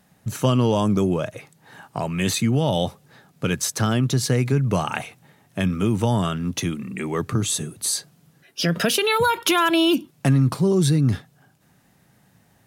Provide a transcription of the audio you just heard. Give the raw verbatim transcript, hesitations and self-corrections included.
Fun along the way. I'll miss you all, but it's time to say goodbye and move on to newer pursuits. You're pushing your luck, Johnny. And in closing,